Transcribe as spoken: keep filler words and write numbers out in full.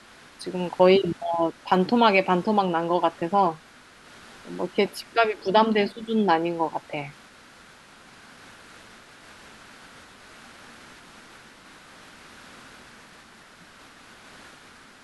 지금 거의 뭐 반토막에 반토막 난 것 같아서 뭐 이렇게 집값이 부담될 수준은 아닌 것 같아.